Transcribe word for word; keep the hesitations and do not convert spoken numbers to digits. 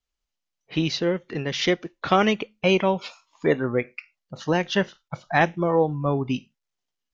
He served in the ship König Adolf Friedrich, the flagship of Admiral Modee.